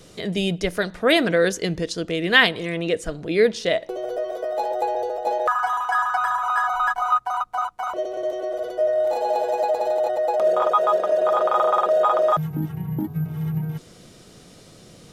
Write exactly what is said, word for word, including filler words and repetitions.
the different parameters in Pitch Loop eighty-nine, and you're gonna get some weird shit.